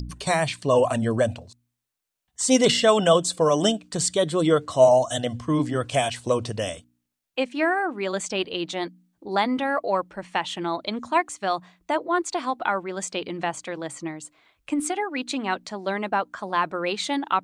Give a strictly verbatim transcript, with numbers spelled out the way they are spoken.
cash flow on your rentals. See the show notes for a link to schedule your call and improve your cash flow today. If you're a real estate agent, lender, or professional in Clarksville that wants to help our real estate investor listeners, consider reaching out to learn about collaboration opportunities.